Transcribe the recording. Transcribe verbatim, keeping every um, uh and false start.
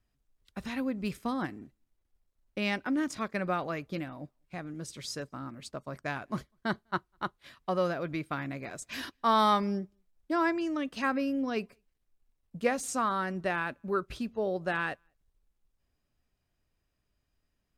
I thought it would be fun. And I'm not talking about like, you know, having Mister Sith on or stuff like that. Although that would be fine, I guess. Um, no, I mean like having like guests on that were people that